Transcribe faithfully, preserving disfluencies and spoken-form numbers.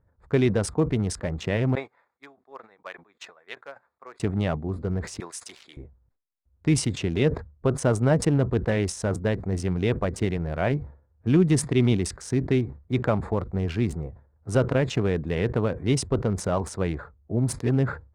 в калейдоскопе нескончаемой и упорной борьбы человека против необузданных сил стихии. Тысячи лет, подсознательно пытаясь создать на Земле потерянный рай, люди стремились к сытой и комфортной жизни, затрачивая для этого весь потенциал своих умственных